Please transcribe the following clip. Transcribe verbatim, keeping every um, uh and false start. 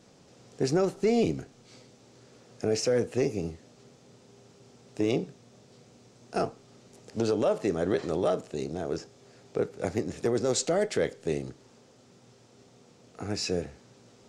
There's no theme. And I started thinking, theme? Oh, there was a love theme. I'd written a love theme. That was, but I mean, there was no Star Trek theme. I said,